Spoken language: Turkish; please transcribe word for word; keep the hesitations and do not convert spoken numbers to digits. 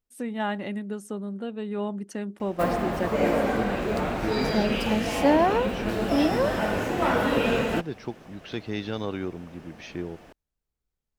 Yani eninde sonunda ve yoğun bir tempo başlayacak diyorsun. 잘 잤어? 응? Bir de çok yüksek heyecan arıyorum gibi bir şey oldu.